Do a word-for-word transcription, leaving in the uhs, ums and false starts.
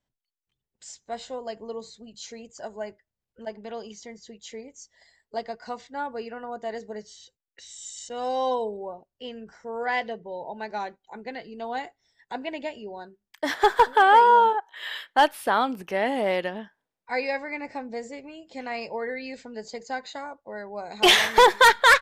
special like little sweet treats of like like Middle Eastern sweet treats, like a kufna, but you don't know what that is, but it's so incredible. Oh my God. I'm gonna, you know what? I'm gonna get you one. I'm gonna get you one. That sounds good. Are you ever gonna come visit me? Can I order you from the TikTok shop or what? How long are you?